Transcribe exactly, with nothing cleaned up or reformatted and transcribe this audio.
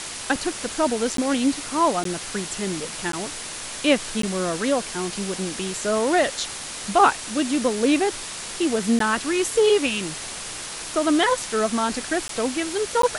I took the trouble this morning to call on the pretended Count. If he were a real Count, he wouldn't be so rich. But, would you believe it? He was not receiving. So the master of Monte Cristo gives himself